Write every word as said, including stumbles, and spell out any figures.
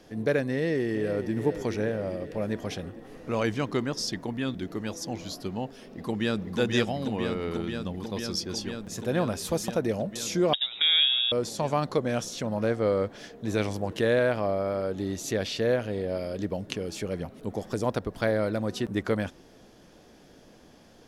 Une belle année et euh, des nouveaux projets euh, pour l'année prochaine. Alors, Evian Commerce, c'est combien de commerçants justement et combien d'adhérents combien, euh, combien, dans votre combien, association combien, Cette année, on a soixante adhérents sur euh, cent vingt commerces si on enlève euh, les agences bancaires, euh, les C H R et euh, les banques euh, sur Evian. Donc, on représente à peu près euh, la moitié des commerces.